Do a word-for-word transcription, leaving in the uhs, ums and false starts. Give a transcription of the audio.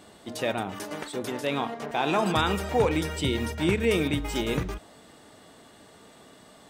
Bicara. So kita tengok, kalau mangkuk licin, piring licin,